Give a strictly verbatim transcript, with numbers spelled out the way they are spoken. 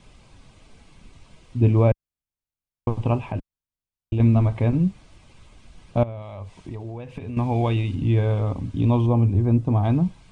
دلوقتي الفترة الحالية كلمنا مكان آه، ووافق إن هو ي- ي- ينظم الإيفنت معانا.